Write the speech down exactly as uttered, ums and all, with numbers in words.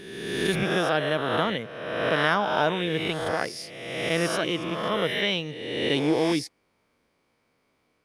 just because I've never done it. But now I don't even think twice. And it's like, it's become a thing that you always